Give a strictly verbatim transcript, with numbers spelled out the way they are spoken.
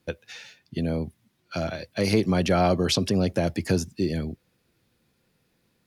you know, uh, I hate my job or something like that because, you know,